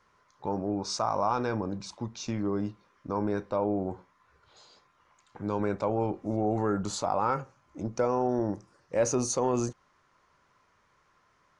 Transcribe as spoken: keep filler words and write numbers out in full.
como o Salah, né, mano, discutível aí, não aumentar o não aumentar o, o over do Salah. Então, essas são as